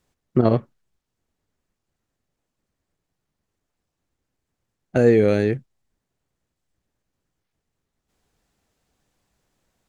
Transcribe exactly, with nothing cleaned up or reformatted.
اه. ايوه ايوه.